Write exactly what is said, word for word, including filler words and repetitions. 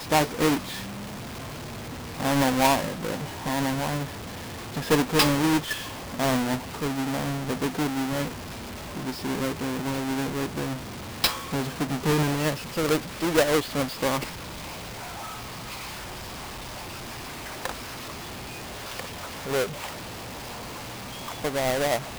Stack H. I don't know why, but I don't know why. They said it couldn't reach. I don't know. Could be wrong, but they could be right. You can see it right there. Whatever that right there. There's a freaking pain in the ass. So they do got H to install. Look. Look at that.